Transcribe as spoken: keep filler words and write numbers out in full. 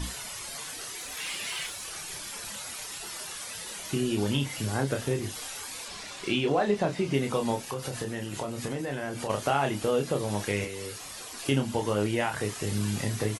Sí, buenísima, alta serie. Igual es así, tiene como cosas en el... Cuando se meten en el portal y todo eso, como que tiene un poco de viajes en, entre